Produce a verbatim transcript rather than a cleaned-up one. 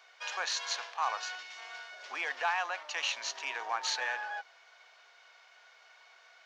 twists of policy. We are dialecticians, Tita once said.